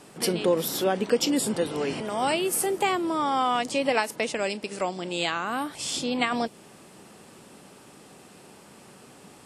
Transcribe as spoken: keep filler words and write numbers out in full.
Sunt întors, adică cine sunteți voi? Noi suntem uh, cei de la Special Olympics România și ne-am